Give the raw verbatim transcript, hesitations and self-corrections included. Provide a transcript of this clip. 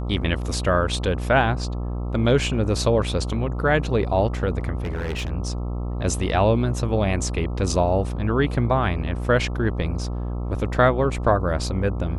Even if the star stood fast, the motion of the solar system would gradually alter the configurations, as the elements of a landscape dissolve and recombine in fresh groupings with the traveler's progress amid them.